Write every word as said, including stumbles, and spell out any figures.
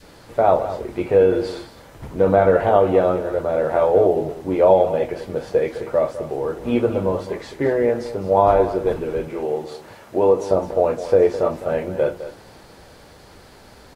fallacy, because no matter how young or no matter how old, we all make mistakes across the board. Even the most experienced and wise of individuals will at some point say something that